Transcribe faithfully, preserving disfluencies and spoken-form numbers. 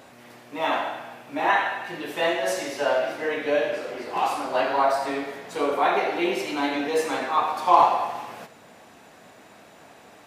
Now, Matt can defend this. He's, uh, he's very good. He's, he's awesome at leg locks too. So if I get lazy and I do this and I'm up top,